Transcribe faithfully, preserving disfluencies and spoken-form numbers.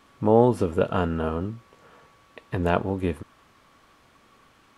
moles of the unknown, and that will give